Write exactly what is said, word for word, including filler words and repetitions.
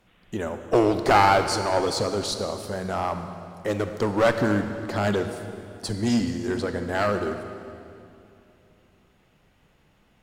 you know, old gods and all this other stuff. And um, and the, the record kind of, to me, there's like a narrative